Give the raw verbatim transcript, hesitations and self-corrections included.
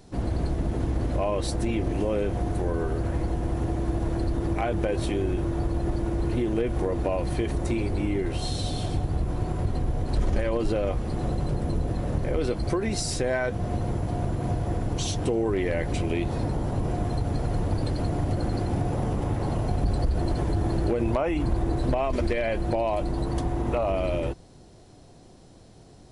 Oh, Steve lived for, I bet you he lived for about fifteen years. It was a, it was a pretty sad story, actually. When my mom and dad bought uh,